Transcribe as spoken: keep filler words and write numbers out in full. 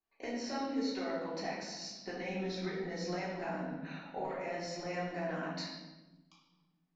In some historical texts the name is written as Lamgon or as Lamganat.